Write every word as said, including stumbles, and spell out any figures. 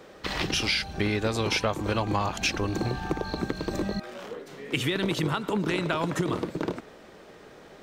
Schon spät, also schlafen wir noch mal acht Stunden. Ich werde mich im Handumdrehen darum kümmern.